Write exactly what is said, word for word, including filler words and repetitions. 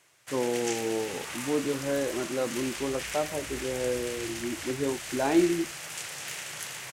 तो वो जो है मतलब उनको लगता था कि जो है मुझे वो खिलाएंगी।